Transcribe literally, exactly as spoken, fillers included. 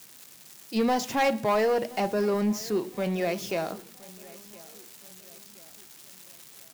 You must try boiled abalone soup when you are here.